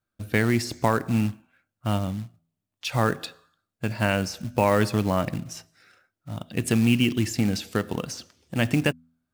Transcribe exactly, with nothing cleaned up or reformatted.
very Spartan um, chart that has bars or lines, uh, it's immediately seen as frivolous. And I think that